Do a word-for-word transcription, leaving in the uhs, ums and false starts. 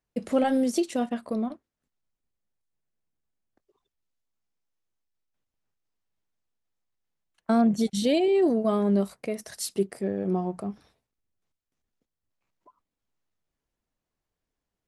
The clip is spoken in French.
Et pour la musique, tu vas faire comment? Un D J ou un orchestre typique euh, marocain?